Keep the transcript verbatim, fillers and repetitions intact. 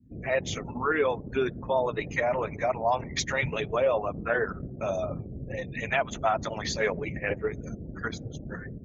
had some real good quality cattle and got along extremely well up there. Uh, and, and that was about the only sale we had during the Christmas break.